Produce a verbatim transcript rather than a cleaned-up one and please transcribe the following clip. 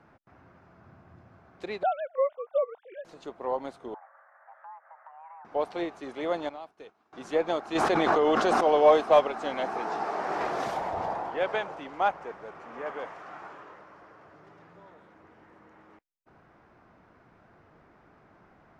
Tri dana u Prvomajskoj. Posljedice izlivanja nafte iz jedne od cisterni koja je učestvovala u ovoj saobraćajnoj nesreći. Jebem ti mater da ti jebe.